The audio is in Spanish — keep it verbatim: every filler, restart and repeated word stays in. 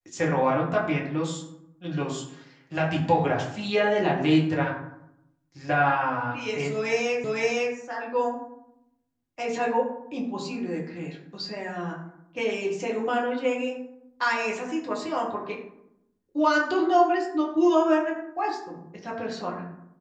Se robaron también los, los, la tipografía de la letra, la, Y eso el, es, eso es algo, es algo imposible de creer. O sea, que el ser humano llegue a esa situación, porque ¿cuántos nombres no pudo haberle puesto esa persona?